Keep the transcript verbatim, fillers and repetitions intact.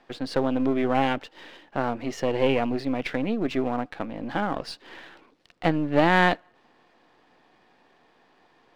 And so when the movie wrapped, um, he said, hey, I'm losing my trainee. Would you want to come in-house? And that